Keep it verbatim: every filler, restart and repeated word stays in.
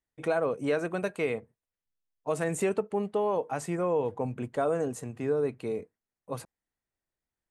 Claro, y haz de cuenta que, o sea, en cierto punto ha sido complicado en el sentido de que, o sea,